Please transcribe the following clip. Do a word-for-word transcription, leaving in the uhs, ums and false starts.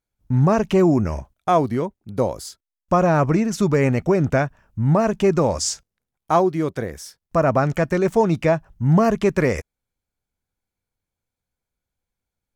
Marque uno. Audio dos. Para abrir su B N cuenta, marque dos. Audio tres. Para banca telefónica, marque tres.